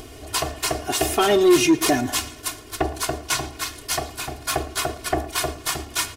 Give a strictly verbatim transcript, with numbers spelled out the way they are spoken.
as finely as you can.